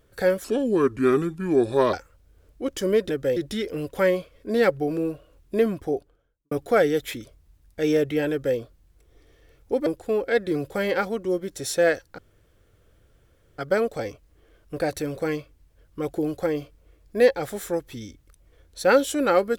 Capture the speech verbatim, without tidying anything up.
Kanfo wɔ aduane bi wɔ hɔ a wotumi de bɛdi nkwan ne abomu ne mpo mako a yɛtwi ɛyɛ aduane bɛn. Wobɛnko adi nkwan ahodoɔ bi te sɛ abɛnkwan, nkatenkwan, mako nkwan ne afoforo pii. Saa nso na